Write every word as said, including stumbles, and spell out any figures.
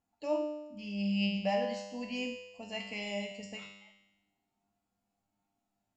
Tu di, di bello di studi? Cos'è che, che stai...